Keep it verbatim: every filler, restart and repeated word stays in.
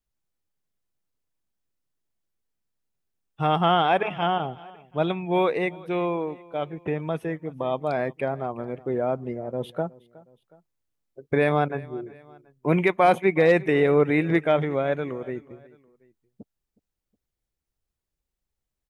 हाँ हाँ, अरे हाँ, मतलब वो एक जो काफी फेमस एक बाबा है, क्या नाम है मेरे को याद नहीं आ रहा उसका। प्रेमानंद जी, उनके पास भी गए थे, वो रील भी काफी वायरल हो रही थी।